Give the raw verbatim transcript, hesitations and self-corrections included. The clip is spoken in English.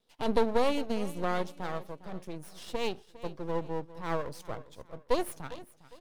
and the way these large, powerful countries shape the global power structure. But this time,